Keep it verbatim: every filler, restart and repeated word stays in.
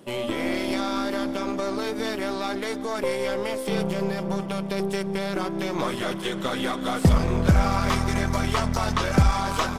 И я рядом был и верил аллегориями съедены будут эти пираты. Моя дикая Кассандра, игривая подраза.